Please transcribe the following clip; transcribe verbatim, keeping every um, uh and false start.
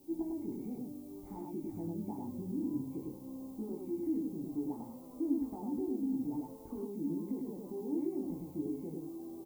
一般指认它是成长激励者，落实个性辅导，用团队力量托举一个个火热的学生。